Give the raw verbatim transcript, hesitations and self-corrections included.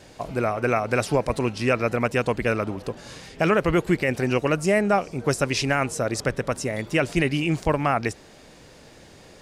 Della, della, della sua patologia, della dermatite atopica dell'adulto. E allora è proprio qui che entra in gioco l'azienda, in questa vicinanza rispetto ai pazienti, al fine di informarli